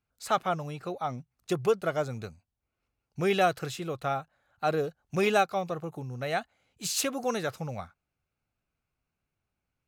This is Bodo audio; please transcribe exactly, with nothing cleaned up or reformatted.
साफा नङैखौ आं जोबोद रागा जोंदों। मैला थोरसि-लथा आरो मैला काउन्टारफोरखौ नुनाया इसेबो गनायजाथाव नङा!